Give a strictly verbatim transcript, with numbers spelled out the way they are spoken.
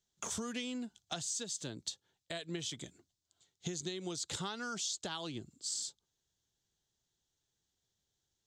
recruiting assistant at Michigan. His name was Connor Stalions.